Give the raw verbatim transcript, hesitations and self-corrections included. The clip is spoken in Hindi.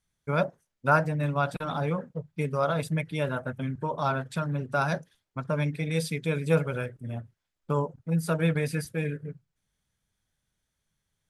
जो है राज्य निर्वाचन आयोग के द्वारा इसमें किया जाता है, तो इनको आरक्षण मिलता है, मतलब इनके लिए सीटें रिजर्व रहती हैं। तो इन सभी बेसिस पे